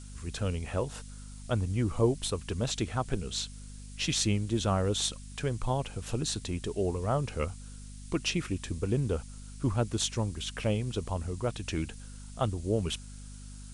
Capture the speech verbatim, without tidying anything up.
returning health, and the new hopes of domestic happiness, she seemed desirous to impart her felicity to all around her, but chiefly to Belinda, who had the strongest claims upon her gratitude and the warmest